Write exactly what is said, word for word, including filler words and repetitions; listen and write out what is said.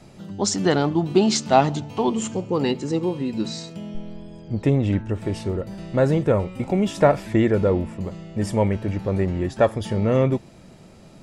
considerando o bem-estar de todos os componentes envolvidos. Entendi, professora. Mas então, e como está a feira da U F B A nesse momento de pandemia? Está funcionando?